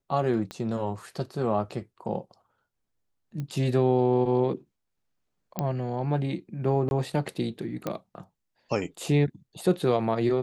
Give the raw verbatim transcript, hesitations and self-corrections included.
あるうちのふたつは結構自動、あの、あんまり労働しなくていいというか、はい。チーム、一つはまあ要